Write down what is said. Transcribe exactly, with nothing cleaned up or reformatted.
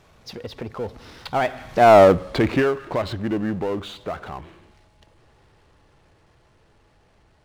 It's, it's pretty cool. All right. Uh, take care. classic v w bugs dot com.